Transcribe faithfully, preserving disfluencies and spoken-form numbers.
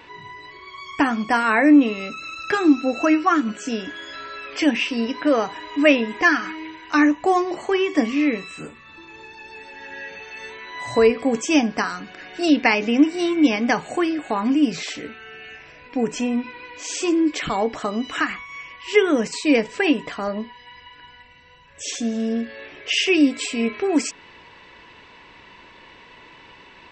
党的儿女更不会忘记，这是一个伟大而光辉的日子。回顾建党一百零一年的辉煌历史，不禁心潮澎湃，热血沸腾。其一是一曲不